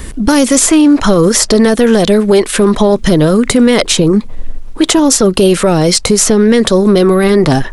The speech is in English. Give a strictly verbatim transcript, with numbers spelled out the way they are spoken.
By the same post, another letter went from Paul Penno to Matching, which also gave rise to some mental memoranda.